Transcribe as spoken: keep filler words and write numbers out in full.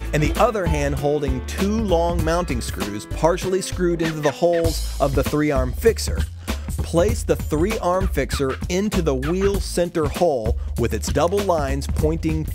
and the other hand holding two long mounting screws partially screwed into the holes of the three-arm fixer. Place the three-arm fixer into the wheel center hole with its double lines pointing